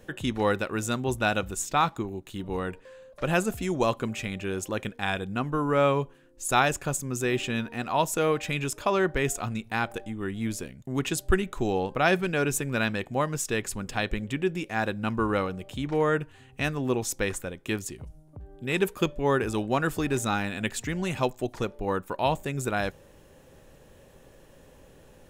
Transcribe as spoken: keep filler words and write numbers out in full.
keyboard that resembles that of the stock Google keyboard, but has a few welcome changes like an added number row, size customization, and also changes color based on the app that you are using, which is pretty cool. But I've been noticing that I make more mistakes when typing due to the added number row in the keyboard and the little space that it gives you. Native Clipboard is a wonderfully designed and extremely helpful clipboard for all things that I have